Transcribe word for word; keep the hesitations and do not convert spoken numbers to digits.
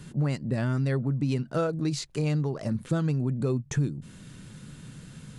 went down, there would be an ugly scandal, and Fleming would go too.